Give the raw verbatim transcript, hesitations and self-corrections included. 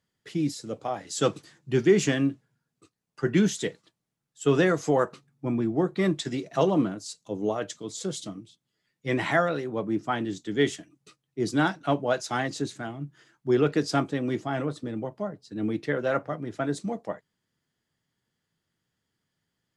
piece of the pie. So division produced it. So therefore, when we work into the elements of logical systems, inherently what we find is division. Is not what science has found. We look at something, we find, oh, it's made of more parts. And then we tear that apart and we find it's more parts.